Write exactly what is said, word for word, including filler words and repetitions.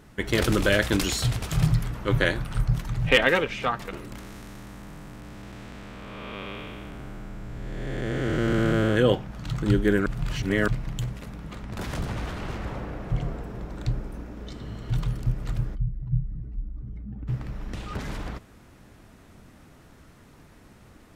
I camp in the back and just... Okay. Hey, I got a shotgun. Uh, hill. Then you'll get in near.